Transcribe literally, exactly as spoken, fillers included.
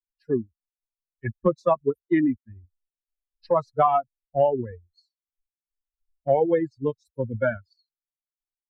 truth. It puts up with anything. Trust God always. Always looks for the best.